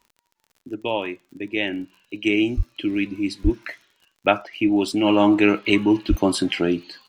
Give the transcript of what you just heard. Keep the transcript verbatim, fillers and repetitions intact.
The boy began again to read his book, but he was no longer able to concentrate.